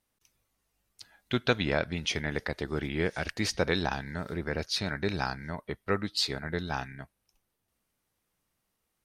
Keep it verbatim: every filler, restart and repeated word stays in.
Tuttavia vince nelle categorie Artista dell'anno, Rivelazione dell'anno e Produzione dell'anno.